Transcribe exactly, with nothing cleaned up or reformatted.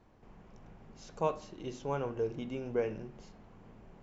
Scott's is one of the leading brands